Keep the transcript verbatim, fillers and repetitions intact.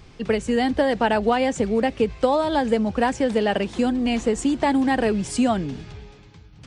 El presidente de Paraguay asegura que todas las democracias de la región necesitan una revisión.